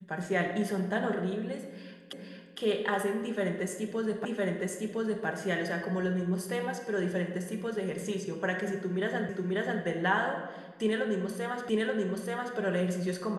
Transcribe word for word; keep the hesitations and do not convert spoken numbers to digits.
parcial y son tan horribles que hacen diferentes tipos de diferentes tipos de parcial, o sea, como los mismos temas, pero diferentes tipos de ejercicio, para que si tú miras al, tú miras al del lado, tiene los mismos temas, tiene los mismos temas, pero el ejercicio es con